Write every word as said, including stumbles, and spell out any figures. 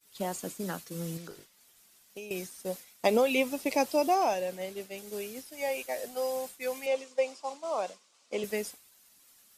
que é assassinato no inglês. Isso. Aí no livro fica toda hora, né? Ele vendo isso, e aí no filme eles veem só uma hora. Ele vê só